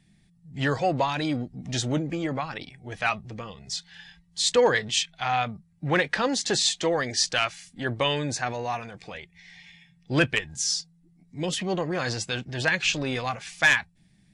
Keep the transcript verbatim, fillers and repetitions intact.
your whole body just wouldn't be your body without the bones. Storage. Uh, when it comes to storing stuff, your bones have a lot on their plate. Lipids. Most people don't realize this. There's actually a lot of fat